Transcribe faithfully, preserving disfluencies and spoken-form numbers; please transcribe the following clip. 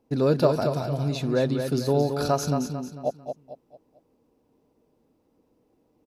die Leute auch einfach noch nicht ready für so krassen